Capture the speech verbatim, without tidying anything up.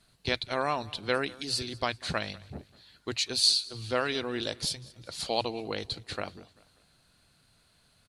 get around very easily by train, which is a very relaxing and affordable way to travel.